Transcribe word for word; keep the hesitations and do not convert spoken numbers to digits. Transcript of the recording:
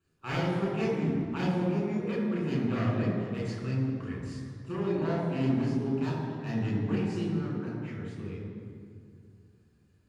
I forgive you, I forgive you everything, darling, exclaimed the prince, throwing off the invisible cap and embracing her rapturously.